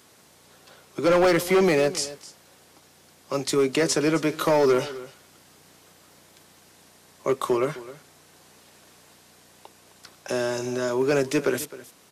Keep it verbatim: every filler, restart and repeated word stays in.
We're going to wait a few minutes until it gets a little bit colder or cooler. And uh, we're going to dip it.